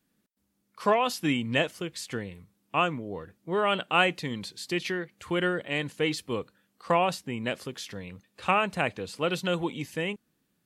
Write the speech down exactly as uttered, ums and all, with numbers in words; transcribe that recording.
Cross the Netflix stream. I'm Ward. We're on iTunes, Stitcher, Twitter, and Facebook. Cross the Netflix stream. Contact us. Let us know what you think.